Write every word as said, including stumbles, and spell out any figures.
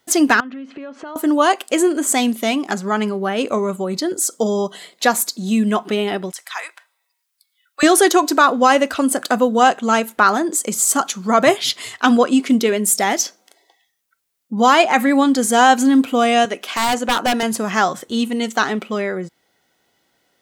Setting boundaries for yourself in work isn't the same thing as running away or avoidance, or just you not being able to cope. We also talked about why the concept of a work-life balance is such rubbish and what you can do instead. Why everyone deserves an employer that cares about their mental health, even if that employer is